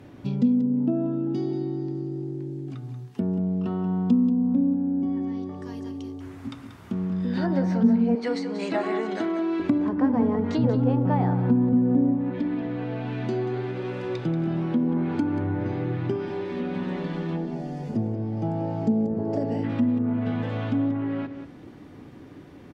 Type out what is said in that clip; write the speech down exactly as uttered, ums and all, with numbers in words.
なんでそんな平常心でいられるんだ。たかがヤンキーの喧嘩や。